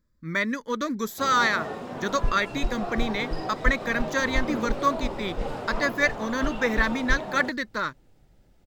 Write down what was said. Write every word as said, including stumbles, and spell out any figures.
ਮੈਨੂੰ ਉਦੋਂ ਗੁੱਸਾ ਆਇਆ ਜਦੋਂ ਆਈ ਟੀ ਕੰਪਨੀ ਨੇ ਆਪਣੇ ਕਰਮਚਾਰੀਆਂ ਦੀ ਵਰਤੋਂ ਕੀਤੀ ਅਤੇ ਫਿਰ ਉਨ੍ਹਾਂ ਨੂੰ ਬੇਰਹਿਮੀ ਨਾਲ ਕੱਢ ਦਿੱਤਾ।